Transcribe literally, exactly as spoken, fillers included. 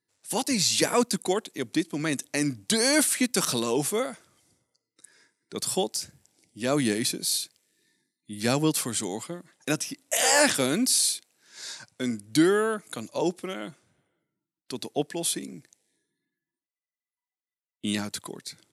Wat is jouw tekort op dit moment? En durf je te geloven dat God, jouw Jezus, jou wilt voorzorgen. En dat hij ergens een deur kan openen tot de oplossing in jouw tekort.